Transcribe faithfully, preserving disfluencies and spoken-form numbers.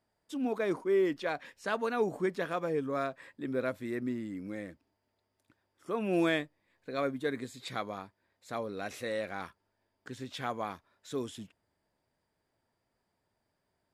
tsumo ka ihwetša sa bona o hwetša ga baelwa le merafe ye mengwe hlomongwe re ka ba bitša ke setšhaba sa go lahlega ke setšhaba seo se